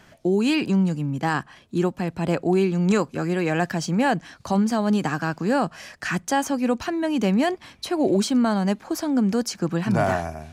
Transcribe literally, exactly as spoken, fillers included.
오일육육입니다. 일오팔팔 오일육육 여기로 연락하시면 검사원이 나가고요. 가짜 석유로 판명이 되면 최고 오십만 원의 포상금도 지급을 합니다. 네.